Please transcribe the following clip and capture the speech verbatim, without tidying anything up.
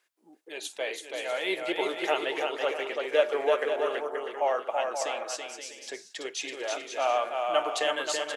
is fake. You know, even people who kind of make it look like they can do that, they're working really, really hard behind the scenes to, to achieve that. Um, number ten is